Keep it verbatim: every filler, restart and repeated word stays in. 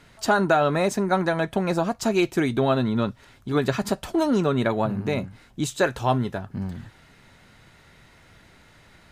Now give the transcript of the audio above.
하차한 다음에 승강장을 통해서 하차 게이트로 이동하는 인원, 이걸 이제 하차 통행 인원이라고 하는데 음. 이 숫자를 더합니다. 음.